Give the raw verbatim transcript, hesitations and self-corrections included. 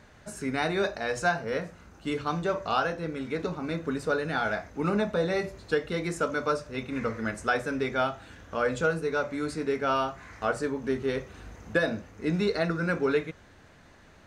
scenario ऐसा है कि हम जब आ रहे थे मिलके तो हमें पुलिस वाले ने आ रहा है, उन्होंने पहले चेक किया कि सब मेरे पास है कि नहीं डॉक्यूमेंट्स, लाइसेंस देखा, इंश्योरेंस देखा, पीयूसी देखा, आरसी बुक देखे, देन इन दी एंड उन्होंने बोले कि